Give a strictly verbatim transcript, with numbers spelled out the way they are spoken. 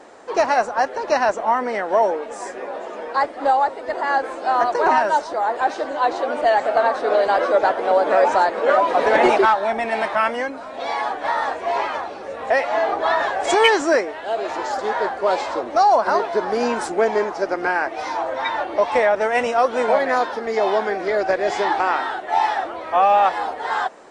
I think it has, I think it has Army and Rhodes. I, no, I think it has, uh, well, has, I'm not sure. I, I, shouldn't, I shouldn't say that because I'm actually really not sure about the military side. Are there any hot women in the commune? Hey, seriously? That is a stupid question. No, how? It demeans women to the max. Okay, are there any ugly women? Point out to me a woman here that isn't hot. Uh...